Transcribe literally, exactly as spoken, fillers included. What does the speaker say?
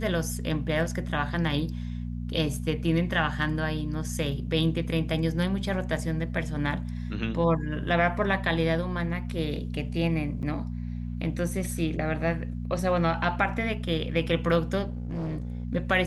de los empleados que trabajan ahí este, tienen trabajando ahí, no sé, veinte, treinta años. No hay mucha rotación de personal, uh-huh. por la verdad, por la calidad humana que, que tienen, ¿no? Entonces sí, la verdad, o sea, bueno, aparte de que, de que el producto mmm, me parece